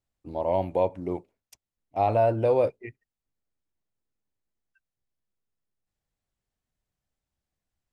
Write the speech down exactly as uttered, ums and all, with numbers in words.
مروان بابلو، على اللي هو ايه.